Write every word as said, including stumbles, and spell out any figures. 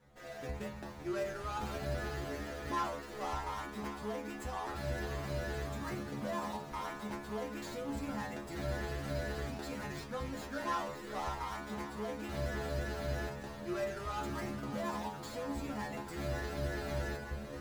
You ready to rock? Now I can play guitar. Ring the bell. I can play it. Shows you how to do it. Teach you how to strum the string. Now I can play guitar. You ready to rock? Ring the bell. Shows you how to do it.